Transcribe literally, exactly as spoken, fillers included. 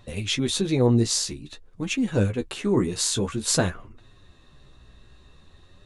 She was sitting on this seat when she heard a curious sort of sound.